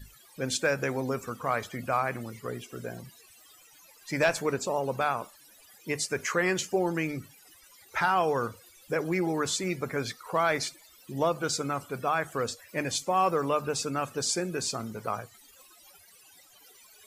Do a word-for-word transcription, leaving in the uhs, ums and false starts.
But instead, they will live for Christ, who died and was raised for them. See, that's what it's all about. It's the transforming power that we will receive because Christ loved us enough to die for us, and His Father loved us enough to send His Son to die.